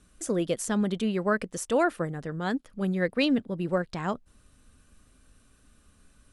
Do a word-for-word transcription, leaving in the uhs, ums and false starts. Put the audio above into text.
Easily get someone to do your work at the store for another month when your agreement will be worked out.